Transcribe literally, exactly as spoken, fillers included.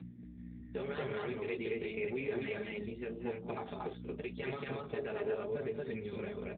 Dovrai mai credere che qui a me mi sia stato fatto, richiamato a te dalla volontà del Signore.